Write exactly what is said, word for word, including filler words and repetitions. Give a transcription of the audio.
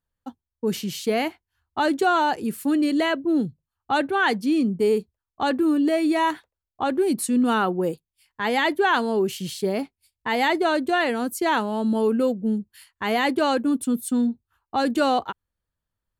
òṣìṣẹ́, ọjọ́ ìfúnnilẹ́bùn, ọdún àjíǹde, ọdún iléyá, ọdún ìtúnu àwẹ̀, àyájọ́ àwọn òṣìṣẹ́, àyájọ́ ọjọ́ ìrántí àwọn ọmọ ológun, àyájọ́ ọdún tuntun, ọjọ́